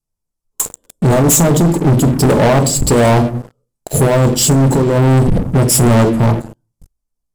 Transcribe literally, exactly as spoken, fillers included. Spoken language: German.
Gleichzeitig umgibt den Ort der Croajingolong-Nationalpark.